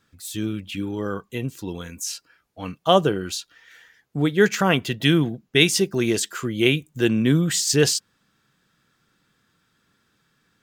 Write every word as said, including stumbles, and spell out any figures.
exude your influence on others. What you're trying to do basically is create the new system